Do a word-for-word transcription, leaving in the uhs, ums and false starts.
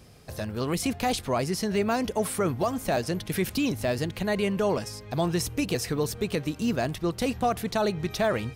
Then will receive cash prizes in the amount of from one thousand to fifteen thousand Canadian dollars. Among the speakers who will speak at the event will take part Vitalik Buterin,